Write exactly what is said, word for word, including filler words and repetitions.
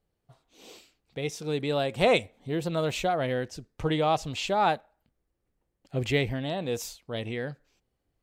basically be like, hey, here's another shot right here. It's a pretty awesome shot of Jay Hernandez right here.